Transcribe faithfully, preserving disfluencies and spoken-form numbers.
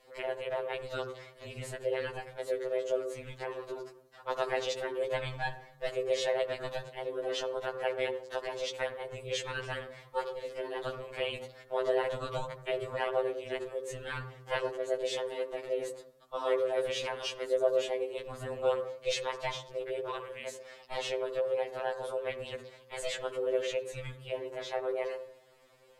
Keretében megnyitott, régészeti leletek mezőkövesdról című támadót. A Takács István gyűjteményben vetítéssel egybekötött előadások mutatták be Takács István eddig ismeretlen vagy ritkán látott munkáit, majd a látogatók egy órában egy életmű címmel tárlatvezetésen vehettek részt. A Hajdú Lajos János Mezőgazdasági Gépmúzeumban Kismártyás népépalművész első magyar világtalálkozón megnyílt Ez is Magyar Örökség című kiállításában jelent.